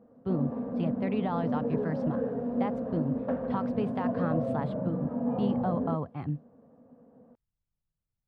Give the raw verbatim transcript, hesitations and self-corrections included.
Boom. So you get thirty dollars off your first month. That's Boom. Talkspace dot com slash boom. B O O M.